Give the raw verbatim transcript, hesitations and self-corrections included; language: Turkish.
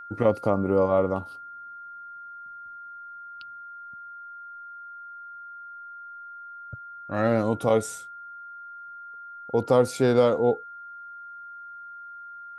Çok rahat kandırıyorlardı. Aynen o tarz o tarz şeyler o